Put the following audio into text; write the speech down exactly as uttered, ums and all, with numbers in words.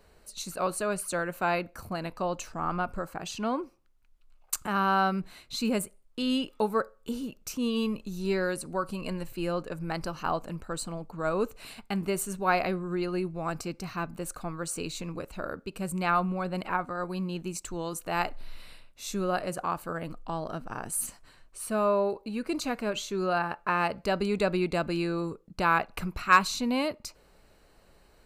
She's also a certified clinical trauma professional. Um, she has eight over eighteen years working in the field of mental health and personal growth. And this is why I really wanted to have this conversation with her, because now more than ever, we need these tools that Shula is offering all of us. So you can check out Shula at w w w dot compassionate